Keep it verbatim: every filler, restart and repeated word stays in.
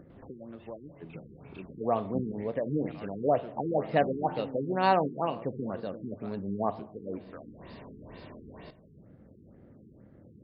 around winning and what that means. You know, I like I like having losses. So, you know, I don't I don't consider myself making wins and losses at least.